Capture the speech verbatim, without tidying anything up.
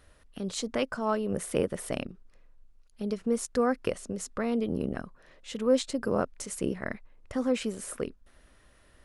And should they call, you must say the same. And if Miss Dorcas, Miss Brandon, you know, should wish to go up to see her, tell her she's asleep.